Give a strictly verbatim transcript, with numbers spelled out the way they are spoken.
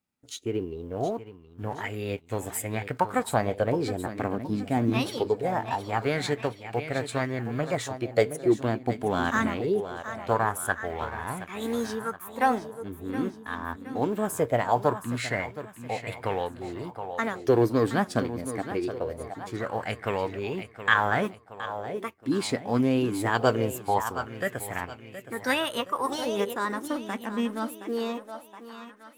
štyri minút? No a je to zase nejaké pokračovanie, to nie je na prvotníka, nič podobne. A ja viem, že to pokračovanie Mega Shopy pecky úplne populárnej, ktorá sa volá Tajný život stromu. Uh-huh. A on vlastne, ten autor píše o ekológii, ktorú sme už načali dneska pri výpovedi, čiže o ekológii, ale, ale píše o nej zábavným spôsobom. To je to sranda. No to je, jako uvěřit, že celá napsal tak, aby vlastně